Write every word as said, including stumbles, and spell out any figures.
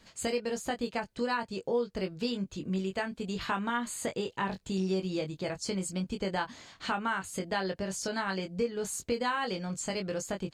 Sarebbero stati catturati oltre venti militanti di Hamas e artiglieria, dichiarazioni smentite da Hamas e dal personale dell'ospedale. Non sarebbero stati